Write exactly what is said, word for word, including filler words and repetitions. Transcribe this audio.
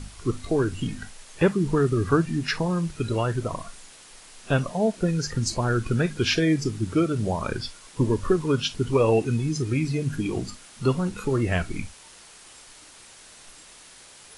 with torrid heat. Everywhere their verdure charmed the delighted eye. And all things conspired to make the shades of the good and wise, who were privileged to dwell in these Elysian fields, delightfully happy.